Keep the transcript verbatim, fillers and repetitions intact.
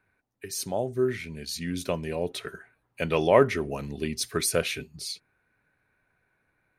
A small version is used on the altar, and a larger one leads processions.